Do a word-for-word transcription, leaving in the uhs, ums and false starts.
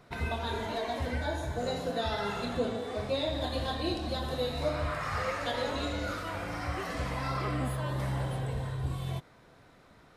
Bahkan di atas lintas boleh sudah ikut. Oke, adik-adik yang sudah ikut kali ini